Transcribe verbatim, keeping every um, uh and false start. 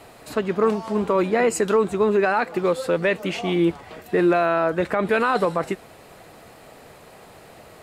Oggi appunto gli A S Tronzi contro i Galacticos, vertici del, del campionato, partita